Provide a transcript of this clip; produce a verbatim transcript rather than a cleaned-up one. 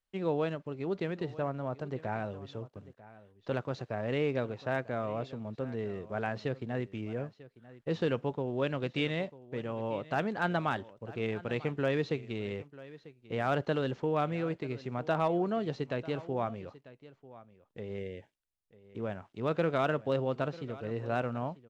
Digo, bueno, porque últimamente se está mandando bastante cagado Ubisoft con todas las cosas que agrega o que saca o hace un montón de balanceos que nadie pidió. Eso es lo poco bueno que tiene, pero también anda mal, porque por ejemplo hay veces que eh, ahora está lo del fuego amigo, viste que si matás a uno ya se te activa el fuego amigo. Eh, y bueno, igual creo que ahora lo podés votar si lo querés dar o no,